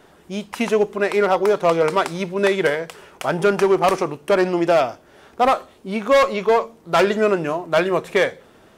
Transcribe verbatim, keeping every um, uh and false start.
이 티 제곱분의 일 하고요. 더하기 얼마? 이분의 일에 완전 제곱이 바로 저 루트 아래 있는 놈이다. 따라 이거 이거 날리면은요. 날리면 어떻게?